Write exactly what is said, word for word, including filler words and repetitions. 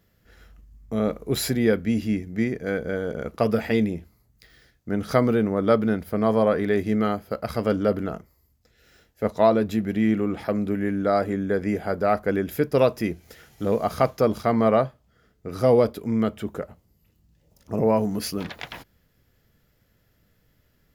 أسري به بقدحين من خمر ولبن فنظر إليهما فأخذ اللبن فقال جبريل الحمد لله الذي هداك للفطرة لو أخذت الخمر غوت أمتك. رواه مسلم.